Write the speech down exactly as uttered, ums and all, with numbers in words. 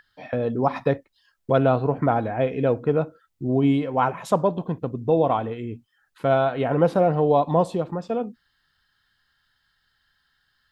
لوحدك ولا هتروح مع العائله وكده. و- وعلى حسب برضك انت بتدور على ايه. فيعني مثلا هو مصيف مثلا.